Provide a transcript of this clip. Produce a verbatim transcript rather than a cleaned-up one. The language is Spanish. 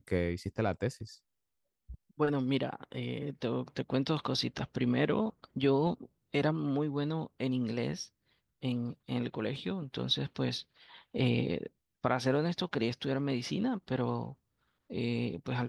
que hiciste la tesis? Bueno, mira, eh, te, te cuento dos cositas. Primero, yo era muy bueno en inglés en, en el colegio, entonces, pues, eh, para ser honesto, quería estudiar medicina, pero eh, pues al